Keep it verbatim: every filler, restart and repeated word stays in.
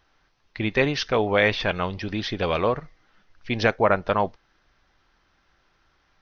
Criteris que obeeixen a un judici de valor, fins a quaranta-nou.